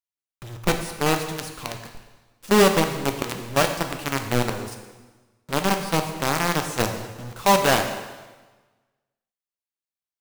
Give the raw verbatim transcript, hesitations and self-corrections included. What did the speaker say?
and he put spurs to his cock, flew up over the wicket right to the King of Willows, let himself down on a sail, and called out,